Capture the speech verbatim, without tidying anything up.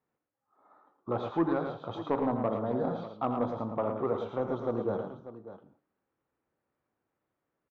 Les fulles es tornen vermelles amb les temperatures fredes de l'hivern.